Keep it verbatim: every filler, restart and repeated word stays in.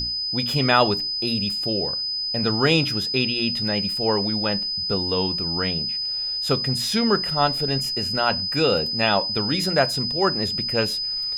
we came out with eighty-four. And the range was eighty-eight to ninety-four, and we went below the range. So consumer confidence is not good. Now, the reason that's important is because